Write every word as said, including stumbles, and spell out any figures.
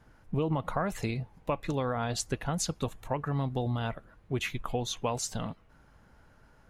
Will McCarthy popularized the concept of programmable matter, which he calls Wellstone.